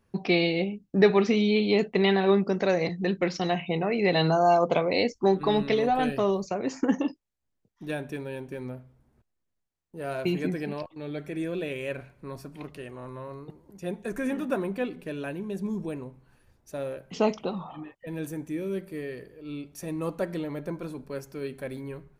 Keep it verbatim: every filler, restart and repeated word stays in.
que de por sí ya tenían algo en contra de- del personaje, ¿no? Y de la nada otra vez, como, como que Mm, le ok, daban todo, ¿sabes? ya entiendo, ya entiendo. Ya, Sí, sí, fíjate que sí. no, no lo he querido leer, no sé por qué, no, no. sien- Es que siento también que el, que el anime es muy bueno, o sea, Exacto. en, en el sentido de que el- se nota que le meten presupuesto y cariño.